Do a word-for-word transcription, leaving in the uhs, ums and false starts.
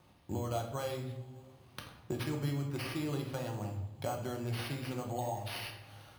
Lord, I pray that you'll be with the Seeley family, God, during this season of loss.